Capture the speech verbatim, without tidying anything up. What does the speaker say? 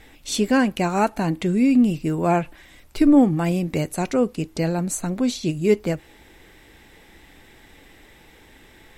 시간 갸가탄 주유니 기월 투무 마인베 자조기 델람 상부식 유대